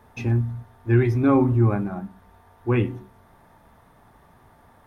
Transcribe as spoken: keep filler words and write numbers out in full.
There is no you and I. Wait.